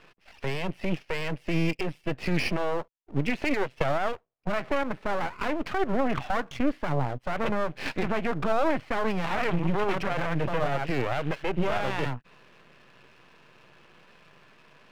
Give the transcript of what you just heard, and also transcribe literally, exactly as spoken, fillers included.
fancy, fancy institutional. Would you say you're a sellout? When I say I'm a sellout, I tried really hard to sell out. So I don't know if, if like your goal is selling out. I really tried hard to sell out too. I've, it's yeah.